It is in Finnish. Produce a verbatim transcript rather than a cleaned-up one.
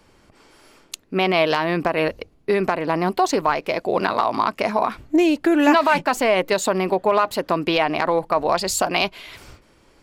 meneillään ympäri, ympärillä, niin on tosi vaikea kuunnella omaa kehoa. Niin, kyllä. No vaikka se, että jos on niin kuin, kun lapset on pieniä ruuhkavuosissa, niin